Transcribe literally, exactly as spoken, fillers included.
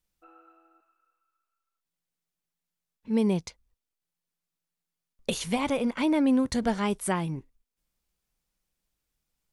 Minute. Ich werde in einer Minute bereit sein.